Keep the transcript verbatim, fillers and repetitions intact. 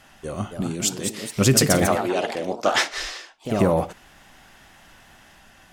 Joo, Joo niin justiin. No sit se käy ihan järkeä, mutta... Joo. Joo.